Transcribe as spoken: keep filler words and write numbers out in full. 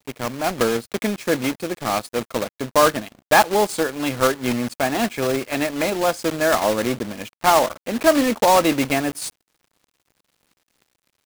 become members to contribute to the cost of collective bargaining. That will certainly hurt unions financially, and it may lessen their already diminished power. Income inequality began its